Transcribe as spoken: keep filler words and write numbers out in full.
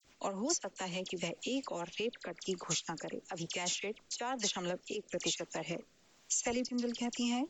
और हो सकता है कि वह एक और रेप कट की घोषणा करे। अभी कैश रेट चार दशमलव एक प्रतिशत पर है। सेली बिंदल कहती हैं,